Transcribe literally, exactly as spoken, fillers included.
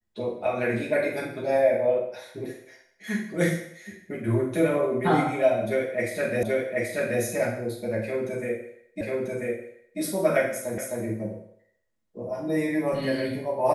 तो अब लड़की का टिफिन खुला है और कोई कोई ढूंढ तो रहा हो, मिल ही हाँ। नहीं रहा। जो एक्स्ट्रा जो एक्स्ट्रा डेस्क के हमने उस पर रखे होते थे रखे होते थे, किसको पता किसका किसका टिफिन है। तो हमने ये भी बहुत किया, लड़कियों का बहुत